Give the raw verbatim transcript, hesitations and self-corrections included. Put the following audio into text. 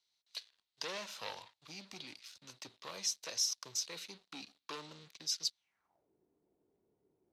Therefore, we believe that the price tests can safely be permanently suspended.